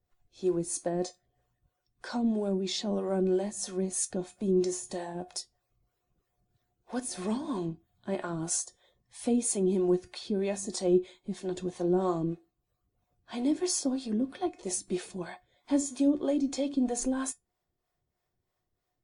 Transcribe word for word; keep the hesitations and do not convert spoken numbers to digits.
he whispered. "Come where we shall run less risk of being disturbed." "What's wrong?" I asked, facing him with curiosity, if not with alarm. "I never saw you look like this before. Has the old lady taken this last